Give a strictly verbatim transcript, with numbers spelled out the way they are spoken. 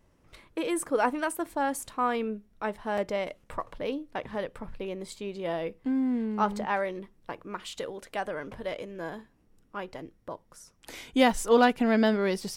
It is cool. I think that's the first time I've heard it properly, like heard it properly in the studio mm. after Erin like mashed it all together and put it in the ident box. Yes, all I can remember is just